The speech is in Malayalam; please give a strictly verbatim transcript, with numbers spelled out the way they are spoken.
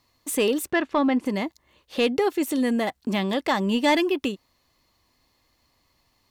സെയിൽസ് പെർഫോമൻസിന് ഹെഡ് ഓഫീസിൽ നിന്ന് ഞങ്ങൾക്ക് അംഗീകാരം കിട്ടി.